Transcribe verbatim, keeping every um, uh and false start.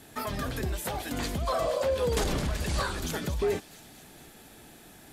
I'm nothing to something. Don't